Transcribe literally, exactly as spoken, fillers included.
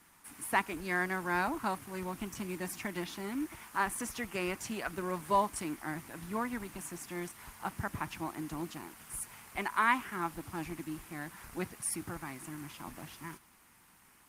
second year in a row. Hopefully we'll continue this tradition. Uh, Sister Gaiety of the Revolting Earth, of your Eureka Sisters of Perpetual Indulgence. And I have the pleasure to be here with Supervisor Michelle Bushnell.